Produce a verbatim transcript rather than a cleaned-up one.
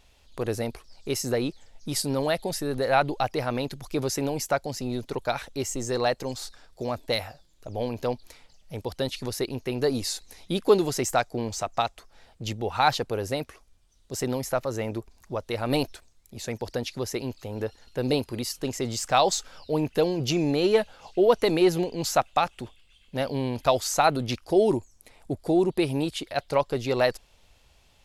por exemplo, esses daí, isso não é considerado aterramento porque você não está conseguindo trocar esses elétrons com a Terra, tá bom? Então, é importante que você entenda isso. E quando você está com um sapato de borracha, por exemplo, você não está fazendo o aterramento. Isso é importante que você entenda também. Por isso tem que ser descalço, ou então de meia, ou até mesmo um sapato, né, um calçado de couro. O couro permite a troca de elétrons.